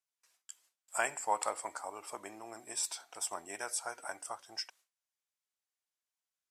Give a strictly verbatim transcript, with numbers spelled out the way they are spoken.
Ein Vorteil von Kabelverbindungen ist, dass man jederzeit einfach den